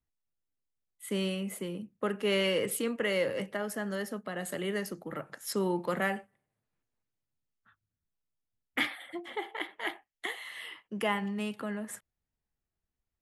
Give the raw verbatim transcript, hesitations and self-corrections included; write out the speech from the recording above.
Sí, sí, porque siempre está usando eso para salir de su, curra- su corral. Gané con los...